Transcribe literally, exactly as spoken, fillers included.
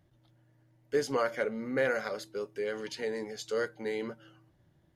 Bismarck had a manor house built there, retaining the historic name